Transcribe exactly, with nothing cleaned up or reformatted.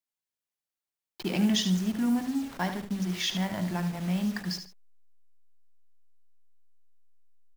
Die englischen Siedlungen breiteten sich schnell entlang der Maine-Küste.